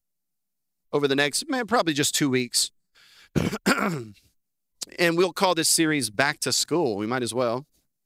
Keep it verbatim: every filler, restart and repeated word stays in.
over the next, man, probably just two weeks. And we'll call this series Back to School. We might as well.